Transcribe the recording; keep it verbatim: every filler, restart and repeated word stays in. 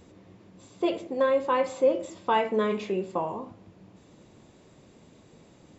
six nine five six five nine three four